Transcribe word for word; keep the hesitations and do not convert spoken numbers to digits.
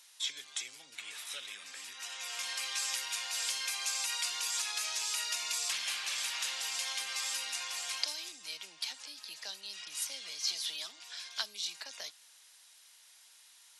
지금 디몽기에 썰리온데 또이 내림 캡테기 강인 디세베 제수양 아메리카다